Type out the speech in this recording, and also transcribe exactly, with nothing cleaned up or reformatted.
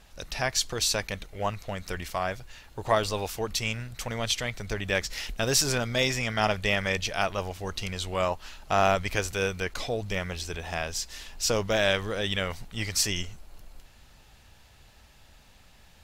attacks per second one point three five, requires level fourteen, twenty-one strength, and thirty dex. Now this is an amazing amount of damage at level fourteen as well, uh, because the the cold damage that it has. So uh, you know, you can see